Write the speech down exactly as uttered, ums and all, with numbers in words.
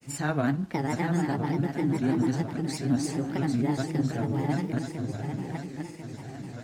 Pensaven que d'ara endavant tindrien més aproximació que les llars que encreuaren.